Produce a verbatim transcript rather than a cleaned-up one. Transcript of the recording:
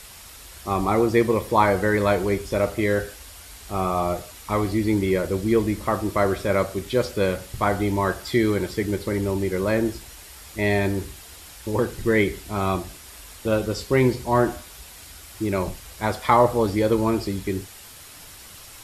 Um, I was able to fly a very lightweight setup here. Uh, I was using the, uh, the Wieldy carbon fiber setup with just a five D Mark two and a Sigma twenty millimeter lens, and it worked great. Um, the, the springs aren't, you know, as powerful as the other ones, so you can